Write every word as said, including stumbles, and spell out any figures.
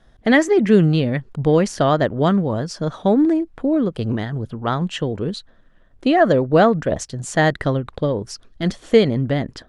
And as they drew near, the boy saw that one was a homely, poor-looking man with round shoulders, the other well-dressed in sad-colored clothes, and thin and bent,